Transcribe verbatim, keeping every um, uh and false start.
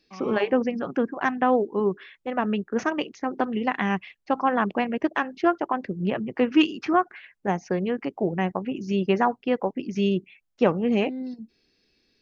sự lấy À, được dinh dưỡng từ thức ăn đâu. Ừ, nên mà mình cứ xác định trong tâm lý là à cho con làm quen với thức ăn trước, cho con thử nghiệm những cái vị trước, giả sử như cái củ này có vị gì, cái rau kia có vị gì, kiểu như thế. ừm.